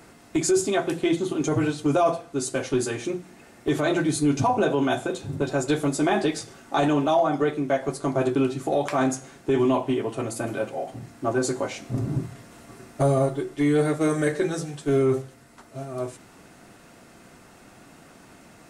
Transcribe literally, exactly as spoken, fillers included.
existing applications will interpret it without this specialization. If I introduce a new top-level method that has different semantics, I know now I'm breaking backwards compatibility for all clients. They will not be able to understand it at all. Now there's a question. Uh, do you have a mechanism to uh,